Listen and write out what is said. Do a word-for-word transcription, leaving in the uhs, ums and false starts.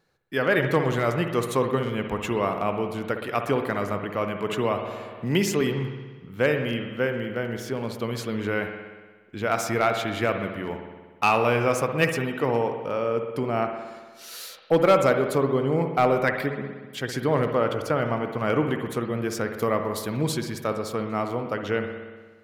Ja verím tomu, že nás nikto z Corgoňu nepočúva, alebo že taký Atilka nás napríklad nepočúva. Myslím, veľmi, veľmi, veľmi silno si to myslím, že, že asi radšej žiadne pivo. Ale zasa nechcem nikoho uh, tu na odradzať od Corgoňu, ale tak však si to môžeme povedať, čo chceme. Máme tu aj rubriku Corgoň desať, ktorá proste musí si stať za svojím názvom, takže